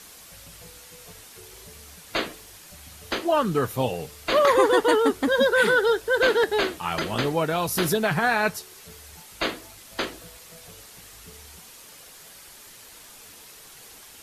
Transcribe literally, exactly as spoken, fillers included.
Wonderful. I wonder what else is in a hat.